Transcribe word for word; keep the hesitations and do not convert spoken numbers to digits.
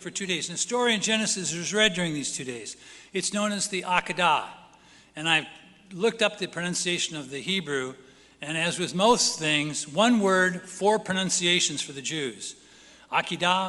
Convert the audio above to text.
for two days. And the story in Genesis is read during these two days. It's known as the Akedah. And I've looked up the pronunciation of the Hebrew, and as with most things, one word, four pronunciations for the Jews. Akedah,